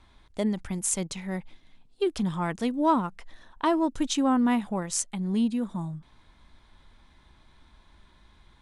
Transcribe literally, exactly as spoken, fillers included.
Then the prince said to her, "You can hardly walk. I will put you on my horse and lead you home."